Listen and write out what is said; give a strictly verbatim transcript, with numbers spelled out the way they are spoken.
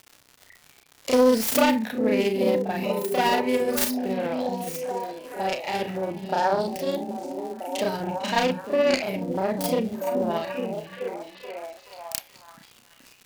It was decorated by fabulous murals by Edward Bellden, John Piper, and Martin Freund.